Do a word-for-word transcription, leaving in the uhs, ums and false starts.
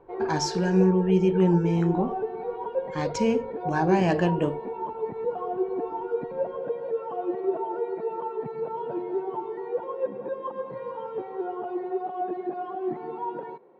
asula mu lubiri lw'emmengo ate bw'aba ayagadde